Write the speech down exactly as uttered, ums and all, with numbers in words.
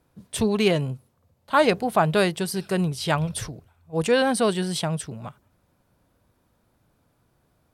初恋，他也不反对，就是跟你相处。我觉得那时候就是相处嘛。